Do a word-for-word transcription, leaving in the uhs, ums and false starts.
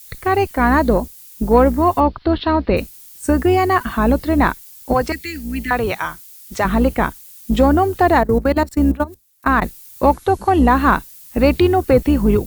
ᱮᱴᱠᱟᱨᱮ ᱠᱟᱬᱟ ᱫᱚ ᱜᱚᱨᱵᱷᱚ ᱚᱠᱛᱚ ᱥᱟᱣᱛᱮ ᱥᱟᱹᱜᱟᱹᱭᱟᱱᱟᱜ ᱦᱟᱞᱚᱛ ᱨᱮᱱᱟᱜ ᱚᱡᱮᱛᱮ ᱦᱩᱭ ᱫᱟᱲᱮᱭᱟᱜᱼᱟ, ᱡᱟᱦᱟᱸᱞᱮᱠᱟ ᱡᱚᱱᱚᱢ ᱛᱟᱨᱟ ᱨᱩᱵᱮᱞᱟ ᱥᱤᱱᱰᱨᱳᱢ ᱟᱨ ᱚᱠᱛᱚ ᱠᱷᱚᱱ ᱞᱟᱦᱟ ᱨᱮᱴᱤᱱᱳᱯᱮᱛᱷᱤ ᱦᱩᱭᱩᱜ